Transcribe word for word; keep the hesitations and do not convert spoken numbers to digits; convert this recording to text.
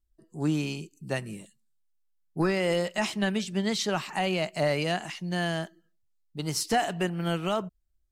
ودانيال. وإحنا مش بنشرح آية آية، إحنا بنستقبل من الرب